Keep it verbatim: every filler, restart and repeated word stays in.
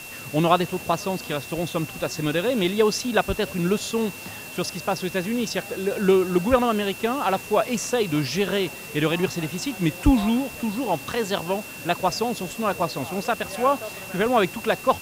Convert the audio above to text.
On aura des taux de croissance qui resteront somme toute assez modérés, mais il y a aussi là peut-être une leçon sur ce qui se passe aux États-Unis. Le, le, le gouvernement américain à la fois essaye de gérer et de réduire ses déficits, mais toujours, toujours en préservant la croissance, en soutenant la croissance. On s'aperçoit que finalement avec toute la corpulence